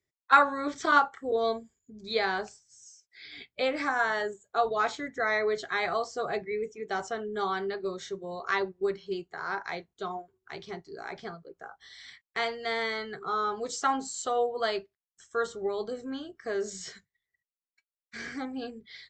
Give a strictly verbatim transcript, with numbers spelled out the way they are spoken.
A rooftop pool, yes. It has a washer dryer, which I also agree with you. That's a non-negotiable. I would hate that. I don't, I can't do that. I can't live like that. And then, um, which sounds so like first world of me, because I mean,